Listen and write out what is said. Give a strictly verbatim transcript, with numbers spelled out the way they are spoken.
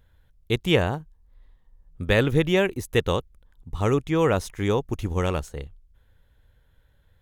এতিয়া বেলভেডিয়াৰ ইষ্টেটত ভাৰতীয় ৰাষ্ট্ৰীয় পুথিভঁৰাল আছে।